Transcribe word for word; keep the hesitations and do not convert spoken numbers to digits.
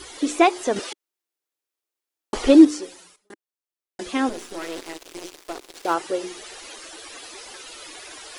He said some pinches in town this morning, answered Missus Butler softly.